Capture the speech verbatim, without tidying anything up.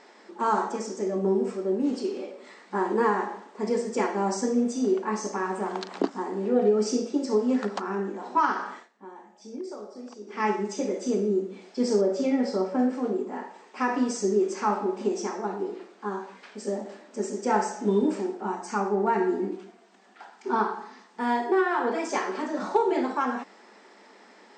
啊，就是这个蒙福的秘诀啊。那他就是讲到《申命记》二十八章啊，你若留心听从耶和华你的话啊，谨守遵行他一切的诫命，就是我今日所吩咐你的，他必使你超乎天下万民啊，就是这是叫蒙福啊，超过万民啊。呃，那我在想，他这个后面的话呢？